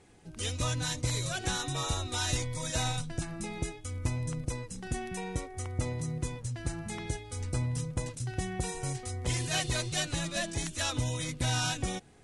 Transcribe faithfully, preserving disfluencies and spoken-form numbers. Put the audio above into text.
Nyengo nangiyo na mama ikuya Ile nyoke nebeti jamu ikani